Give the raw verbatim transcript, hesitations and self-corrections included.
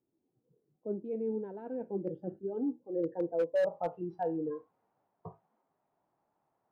Contiene una larga conversación con el cantautor Joaquín Sabina.